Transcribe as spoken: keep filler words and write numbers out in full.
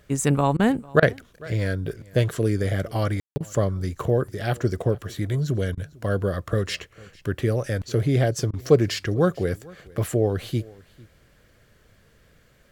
his involvement. Right. And thankfully they had audio from the court after the court proceedings when Barbara approached Bertil. And so he had some footage to work with before he